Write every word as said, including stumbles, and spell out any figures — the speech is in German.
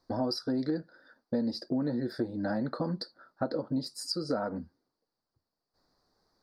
Baumhausregel: Wer nicht ohne Hilfe hineinkommt, hat auch nichts zu sagen.